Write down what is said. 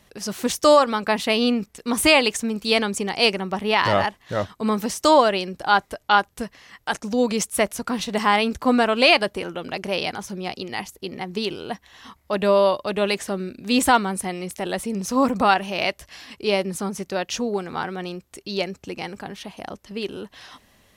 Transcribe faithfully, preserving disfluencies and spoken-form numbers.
så förstår man kanske inte, man ser liksom inte igenom sina egna barriärer. Ja, ja. Och man förstår inte att, att, att logiskt sett så kanske det här inte kommer att leda till de där grejerna som jag innerst inne vill. Och då, och då liksom visar man sen istället sin sårbarhet i en sån situation var man inte egentligen kanske helt vill.